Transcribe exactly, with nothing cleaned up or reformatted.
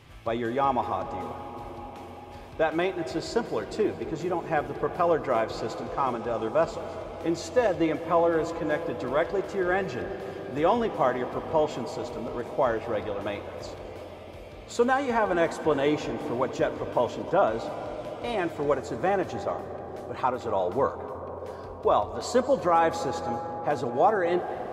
by your Yamaha dealer. That maintenance is simpler too, because you don't have the propeller drive system common to other vessels. Instead, the impeller is connected directly to your engine, the only part of your propulsion system that requires regular maintenance. So now you have an explanation for what jet propulsion does and for what its advantages are. But how does it all work? Well, the simple drive system has a water in